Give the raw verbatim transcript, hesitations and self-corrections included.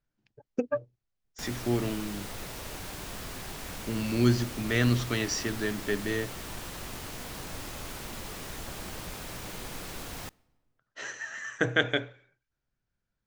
se for um, um músico menos conhecido do M P B.